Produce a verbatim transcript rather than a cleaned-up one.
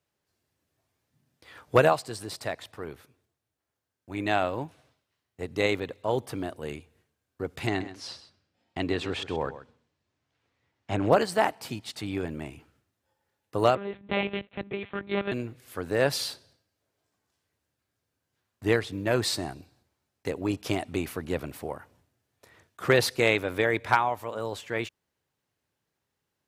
What else does this text prove? We know that David ultimately repents and is restored. And what does that teach to you and me? Beloved, David can be forgiven for this. There's no sin that we can't be forgiven for. Chris gave a very powerful illustration.